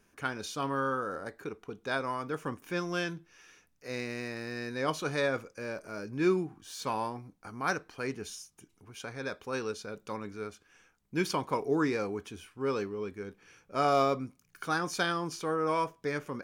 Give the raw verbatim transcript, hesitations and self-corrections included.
kind of summer. I could have put that on. They're from Finland, and they also have a, a new song. I might have played this. I wish I had that playlist. That don't exist. New song called Oreo, which is really, really good. Um, Clown Sound started off, band from